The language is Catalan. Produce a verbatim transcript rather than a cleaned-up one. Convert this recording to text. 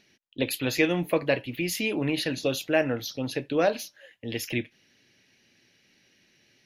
L'explosió d'un foc d'artifici uneix els dos plànols conceptuals en l'escriptura.